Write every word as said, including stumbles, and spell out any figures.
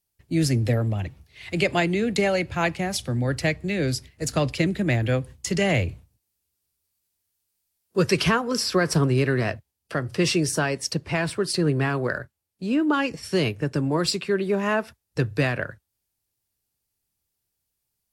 using their money. And get my new daily podcast for more tech news. It's called Kim Komando Today. With the countless threats on the internet, from phishing sites to password-stealing malware, you might think that the more security you have, the better.